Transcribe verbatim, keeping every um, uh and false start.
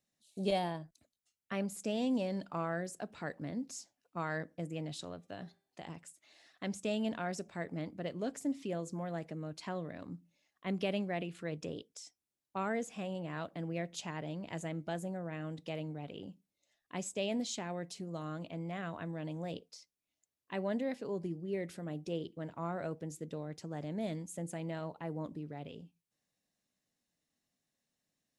Yeah. I'm staying in R's apartment. R is the initial of the, the X. I'm staying in R's apartment, but it looks and feels more like a motel room. I'm getting ready for a date. R is hanging out and we are chatting as I'm buzzing around getting ready. I stay in the shower too long and now I'm running late. I wonder if it will be weird for my date when R opens the door to let him in, since I know I won't be ready.